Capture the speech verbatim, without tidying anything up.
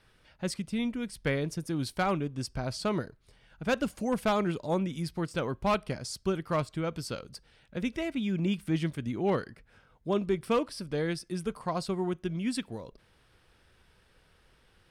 has continued to expand since it was founded this past summer. I've had the four founders on the Esports Network podcast, split across two episodes. I think they have a unique vision for the org. One big focus of theirs is the crossover with the music world.